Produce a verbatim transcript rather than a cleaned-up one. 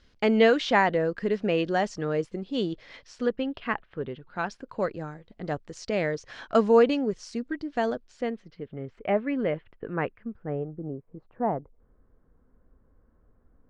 and no shadow could have made less noise than he, slipping cat-footed across the courtyard and up the stairs, avoiding with super-developed sensitiveness every lift that might complain beneath his tread.